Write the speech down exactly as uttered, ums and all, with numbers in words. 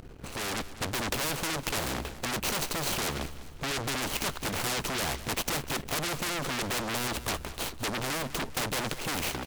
have been carefully planned, and the trust is servant, who had been instructed how to act, extracted everything from the dead man's pockets that would lead to identification.